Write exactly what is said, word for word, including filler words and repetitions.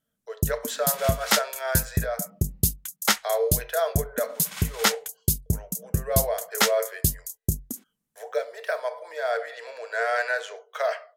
ojja kusanga amasaŋŋanzira awo wetanga odda ku ddyo ku luguudo lwa Wampewo Avenue vuga mita makumi abiri mu munaana zokka